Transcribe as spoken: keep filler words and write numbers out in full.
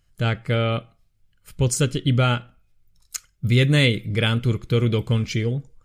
tak v podstate iba v jednej Grand Tour, ktorú dokončil,